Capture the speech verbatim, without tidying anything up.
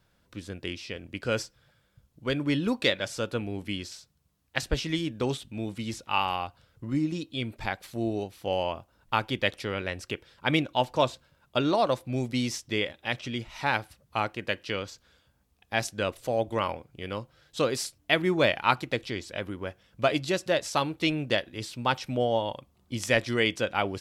presentation, because when we look at a certain movies, especially those movies are really impactful for architectural landscape. I mean, of course, a lot of movies, they actually have architectures as the foreground, you know. So it's everywhere. Architecture is everywhere. But it's just that something that is much more exaggerated, I would